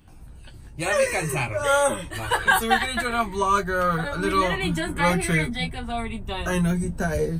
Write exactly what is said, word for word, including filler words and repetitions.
Yami Cansaro. So we're gonna join a vlog or a little we literally just got road here trip. And Jacob's already done. I know, he's tired.